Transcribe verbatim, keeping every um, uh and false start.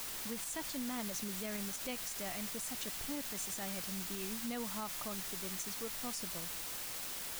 With such a man as Miserrimus Dexter, and for such a purpose as I had in view, no half-confidences were possible.